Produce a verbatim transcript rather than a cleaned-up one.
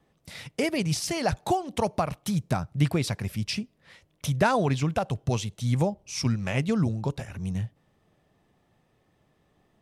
E vedi se la contropartita di quei sacrifici ti dà un risultato positivo sul medio-lungo termine.